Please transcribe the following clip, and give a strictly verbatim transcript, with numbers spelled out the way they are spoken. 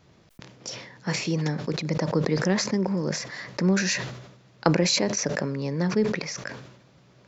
Афина, у тебя такой прекрасный голос, ты можешь обращаться ко мне на выплеск.